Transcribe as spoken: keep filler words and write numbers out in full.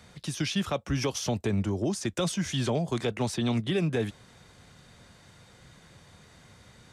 qui se chiffre à plusieurs centaines d'euros. C'est insuffisant, regrette l'enseignante Guylaine David.